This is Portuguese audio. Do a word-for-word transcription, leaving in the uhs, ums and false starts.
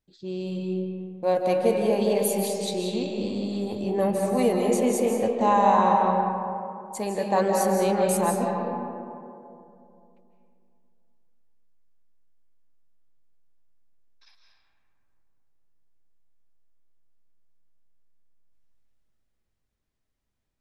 que eu até queria ir assistir e, e não fui. Eu nem sei se ainda tá, se ainda tá no cinema, sabe?